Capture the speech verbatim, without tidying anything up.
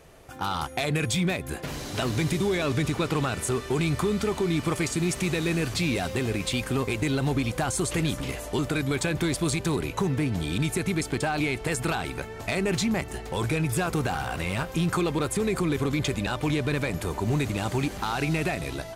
a Energy Med. Dal ventidue al ventiquattro marzo, un incontro con i professionisti dell'energia, del riciclo e della mobilità sostenibile. Oltre duecento espositori, convegni, iniziative speciali e test drive. Energy Med, organizzato da ANEA in collaborazione con le province di Napoli e Benevento, Comune di Napoli, Arin ed Enel.